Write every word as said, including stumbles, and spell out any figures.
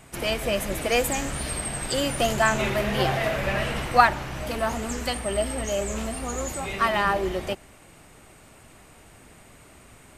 Ustedes se desestresen y tengan un buen día. Cuarto, que los alumnos del colegio le den un mejor uso a la biblioteca.